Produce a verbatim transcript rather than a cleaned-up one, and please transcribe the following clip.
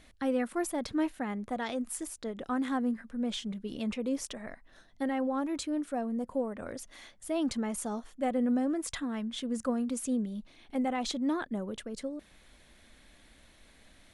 I therefore said to my friend that I insisted on having her permission to be introduced to her, and I wandered to and fro in the corridors, saying to myself that in a moment's time she was going to see me, and that I should not know which way to look.